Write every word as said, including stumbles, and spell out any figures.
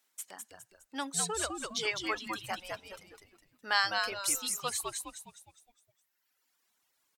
non solo geopoliticamente, ma anche psicosocialmente.